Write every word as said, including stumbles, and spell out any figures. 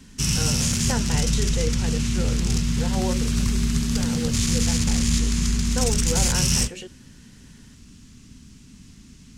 呃蛋白质这一块的摄入，然后我每天会计算我吃的蛋白质。那我主要的安排就是